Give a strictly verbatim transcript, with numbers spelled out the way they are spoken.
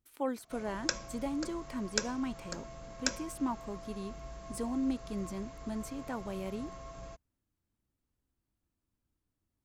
फल्सफोरा जिदाइनजौ थामजिबा मायथाइयाव ब्रिटिश मावख'गिरि जन मेकिननजों मोनसे दावबायारि